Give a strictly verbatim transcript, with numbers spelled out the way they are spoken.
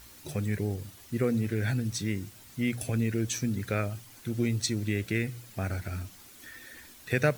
권위로 이런 일을 하는지 이 권위를 준 이가 누구인지 우리에게 말하라. 대답